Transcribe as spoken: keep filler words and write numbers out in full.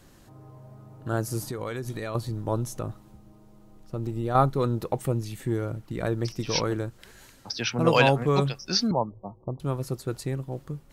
Na, es ist die Eule, sieht eher aus wie ein Monster. Das haben die gejagt und opfern sie für die allmächtige Eule. Hast du ja schon mal eine Eule angeguckt? Das ist ein Monster. Kannst du mir was dazu erzählen, Raupe?